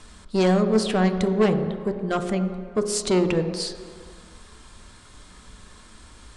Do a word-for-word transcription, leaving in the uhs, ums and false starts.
Yale was trying to win with nothing but students.